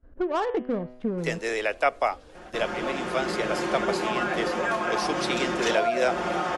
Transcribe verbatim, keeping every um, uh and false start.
Desde la etapa de la primera infancia, las etapas siguientes o subsiguientes de la vida,